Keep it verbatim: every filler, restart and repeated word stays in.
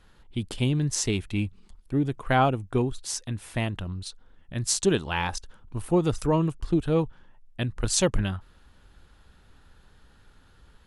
He came in safety through the crowd of ghosts and phantoms, and stood at last before the throne of Pluto and Proserpina.